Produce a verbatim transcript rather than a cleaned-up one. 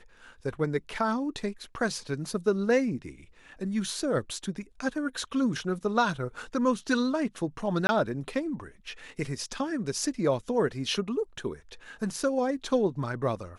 that when the cow takes precedence of the lady, and usurps to the utter exclusion of the latter the most delightful promenade in Cambridge, it is time the city authorities should look to it, and so I told my brother,